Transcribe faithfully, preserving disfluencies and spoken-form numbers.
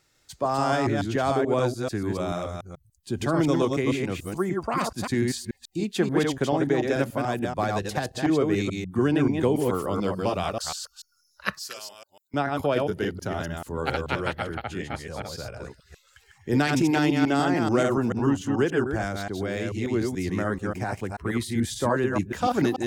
spy whose job it was to uh, determine the location of three prostitutes, each of which could only be identified by the tattoo of a grinning gopher on their buttocks. So, not quite the big time for our director James Hill setup. In nineteen ninety-nine, Reverend Bruce Ritter passed away. He was the American Catholic priest who started the Covenant